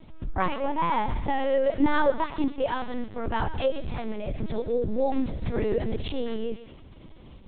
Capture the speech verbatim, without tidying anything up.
Right, we're there. So now back into the oven for about eight to ten minutes until all warmed through and the cheese